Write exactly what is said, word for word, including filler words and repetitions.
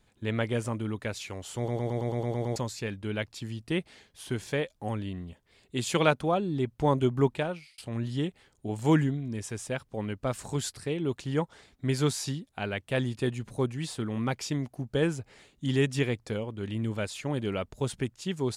Les magasins de location sont essentiels de l'activité se fait en ligne. Et sur la toile, les points de blocage sont liés au volume nécessaire pour ne pas frustrer le client, mais aussi à la qualité du produit. Selon Maxime Coupez, il est directeur de l'innovation et de la prospective au